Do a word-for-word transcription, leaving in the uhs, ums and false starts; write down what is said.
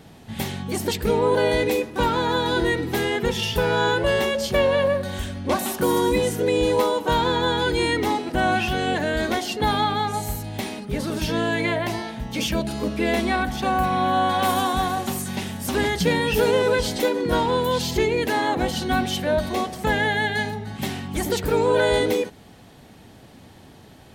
Jesteś królem i Panem, wywyższamy Cię. Łaską i zmiłowaniem obdarzyłeś nas. Jezus żyje, dziś odkupienia czas. Zwyciężyłeś ciemności, dałeś nam światło Twe. Jesteś królem i